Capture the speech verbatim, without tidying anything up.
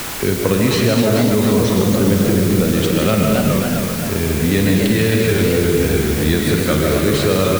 Eh, por allí se ha movido constantemente militaristas. Eh, viene Kiev, eh, bien cerca de Odessa,